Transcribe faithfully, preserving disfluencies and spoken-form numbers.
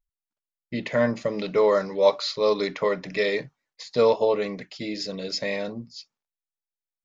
He turned from the door and walked slowly toward the gate, still holding the keys in his hands.